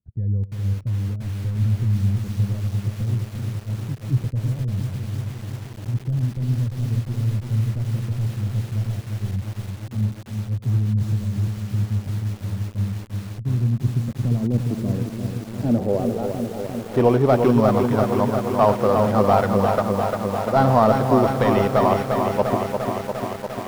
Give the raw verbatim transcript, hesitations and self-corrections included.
ja joukkoja on jo ehkä ihan siinä, että voidaan vaikka yhtä tasoa ollenkaan. Mutta sehän mitä mitä sarjaa tulee, että on kaksituhattaseitsemäntoista varaakaan, niin olisi hyvin mukaan. Tuli niin kuin sitten pelaa loppukaudesta N H L. Sillä oli hyvä Junnueman kilon taustalla, on ihan väärin muista. N H L kuusi peliä pelasi loppuun.